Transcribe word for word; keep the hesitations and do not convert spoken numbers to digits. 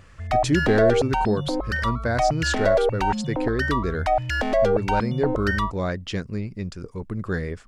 The two bearers of the corpse had unfastened the straps by which they carried the litter and were letting their burden glide gently into the open grave.